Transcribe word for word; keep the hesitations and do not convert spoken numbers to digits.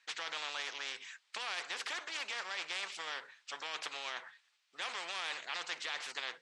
struggling lately. But this could be a get-right game for, for Baltimore. Number one, I don't think Jackson's going to